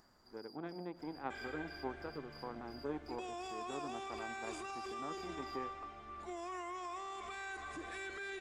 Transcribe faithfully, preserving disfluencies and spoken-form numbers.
داره. اونم اینه که این ابزارها این فرصت رو به کارمندای با استعداد مثلا وظیفه‌شناس میده که